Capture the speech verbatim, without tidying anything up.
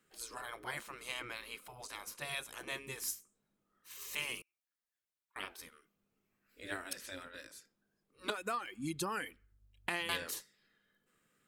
is running away from him and he falls downstairs, and then this thing grabs him. You don't really see what it is. No, no, you don't. And yeah.